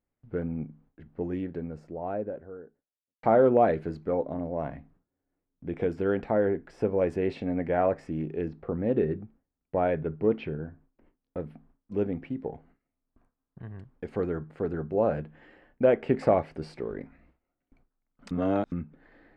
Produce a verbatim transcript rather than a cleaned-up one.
been believed in this lie that her entire life is built on a lie, because their entire civilization in the galaxy is permitted by the butcher of living people mm-hmm. for their for their blood. That kicks off the story. Um,